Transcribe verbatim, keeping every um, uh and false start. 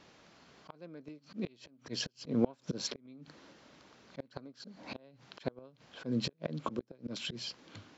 Other mediation cases involve the streaming, electronics, hair, travel, furniture, and computer industries.